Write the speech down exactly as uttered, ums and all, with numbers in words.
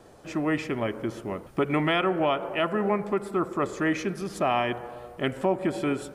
situation like this one. But no matter what, everyone puts their frustrations aside and focuses